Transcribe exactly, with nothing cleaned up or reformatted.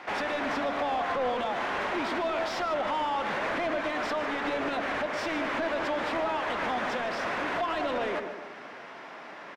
It into the far corner. He's worked so hard. Him against Onyedinma had seemed pivotal throughout the contest. Finally.